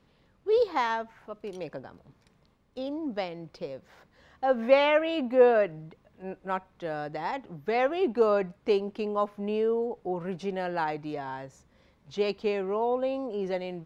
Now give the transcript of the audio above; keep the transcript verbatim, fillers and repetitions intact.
We have අපි මේක ගමු. Inventive. A very good, not uh, that, very good thinking of new original ideas. J K Rowling is an